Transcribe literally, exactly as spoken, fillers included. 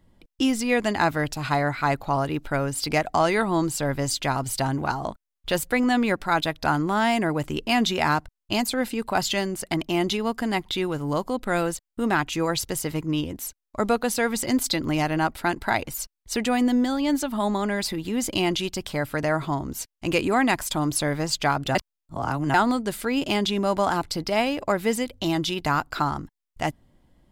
Easier than ever to hire high-quality pros to get all your home service jobs done well. Just bring them your project online or with the Angie app, answer a few questions, and Angie will connect you with local pros who match your specific needs. Or book a service instantly at an upfront price. So join the millions of homeowners who use Angie to care for their homes and get your next home service job done. Download the free Angie mobile app today or visit Angie dot com. That's